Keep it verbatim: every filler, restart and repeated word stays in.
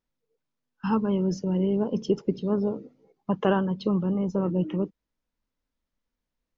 aho abayobozi bareba icyitwa ikibazo bataranacyumva neza bagahita bacyumva